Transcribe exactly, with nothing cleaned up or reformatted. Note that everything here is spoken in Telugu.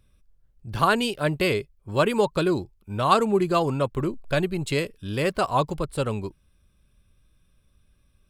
ధాని అంటే వరి మొక్కలు నారుముడిగా ఉన్నప్పుడు కనిపించే లేత ఆకుపచ్చ రంగు.